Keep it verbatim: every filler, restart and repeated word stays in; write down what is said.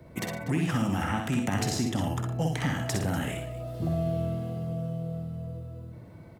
Rehome a happy Battersea dog or cat today.